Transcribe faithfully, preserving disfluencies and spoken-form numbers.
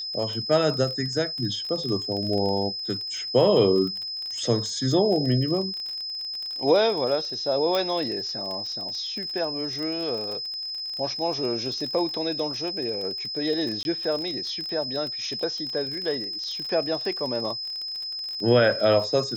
Alors, j'ai pas la date exacte, mais je sais pas, ça doit faire au moins, peut-être, je sais pas, euh, cinq six ans au minimum. Ouais, voilà, c'est ça. Ouais, ouais, non, il est- c'est un, c'est un superbe jeu. euh, Franchement, je, je sais pas où t'en es dans le jeu, mais euh, tu peux y aller les yeux fermés, il est super bien. Et puis, je sais pas si t'as vu, là, il est super bien fait quand même, hein. Ouais, alors ça, c'est